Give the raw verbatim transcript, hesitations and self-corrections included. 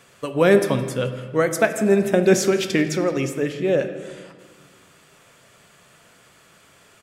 that weren't Hunter were expecting the Nintendo Switch two to release this year.